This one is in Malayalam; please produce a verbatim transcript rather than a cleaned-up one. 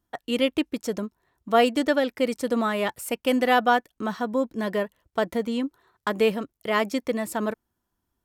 ഇരട്ടിപ്പിച്ചതും വൈദ്യുതവൽക്കരിച്ചതുമായ സെക്കന്ദരാബാദ് മഹബൂബ് നഗർ പദ്ധതിയും അദ്ദേഹം രാജ്യത്തിന് സമർപ്പിച്ചു.